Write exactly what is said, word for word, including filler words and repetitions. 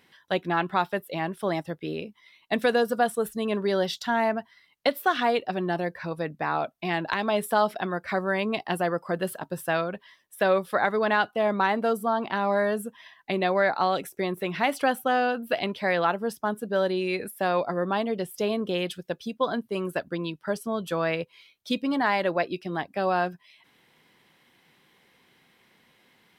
like nonprofits and philanthropy. And for those of us listening in real-ish time, it's the height of another COVID bout, and I myself am recovering as I record this episode. So for everyone out there, mind those long hours. I know we're all experiencing high stress loads and carry a lot of responsibility. So a reminder to stay engaged with the people and things that bring you personal joy, keeping an eye to what you can let go of.